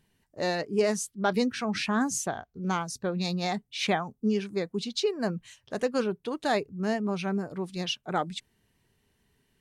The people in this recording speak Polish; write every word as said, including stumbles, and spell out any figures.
jest, ma większą szansę na spełnienie się niż w wieku dziecinnym, dlatego że tutaj my możemy również robić.